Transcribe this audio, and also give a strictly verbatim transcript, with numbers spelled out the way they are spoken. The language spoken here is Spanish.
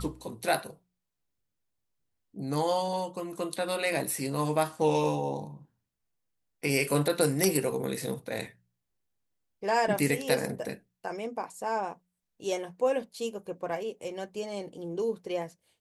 subcontrato. No con contrato legal, sino bajo eh, contrato en negro, como le dicen ustedes, Claro, sí, eso ta- directamente. también pasaba. Y en los pueblos chicos que por ahí eh, no tienen industrias